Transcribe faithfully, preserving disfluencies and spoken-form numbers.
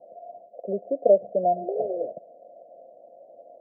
Включи Проксима.